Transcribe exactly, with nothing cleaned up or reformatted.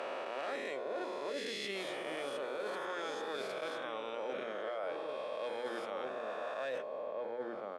Of overtime.